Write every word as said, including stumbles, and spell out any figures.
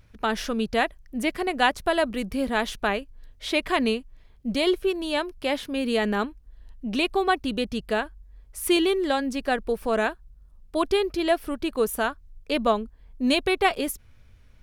পাঁচশো মিটার, যেখানে গাছপালা বৃদ্ধি হ্রাস পায়, সেখানে delphinium cashmerianum, Glechoma tibetica, সিলিন longicarpophora, Potentilla fruticosa এবং নেপেটা এসপেনিয়া।